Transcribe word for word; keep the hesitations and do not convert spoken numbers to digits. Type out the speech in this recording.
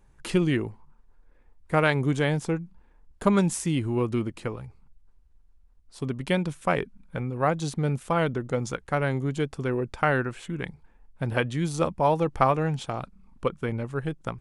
Kill you. Kara and Guja answered, Come and see who will do the killing. So they began to fight, and the Raja's men fired their guns at Kara and Guja till they were tired of shooting, and had used up all their powder and shot, but they never hit them.